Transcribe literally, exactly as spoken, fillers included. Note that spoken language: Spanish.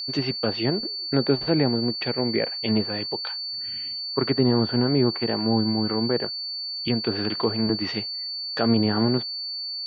anticipación, nosotros salíamos mucho a rumbear en esa época, porque teníamos un amigo que era muy, muy rumbero. Y entonces él coge y nos dice, caminámonos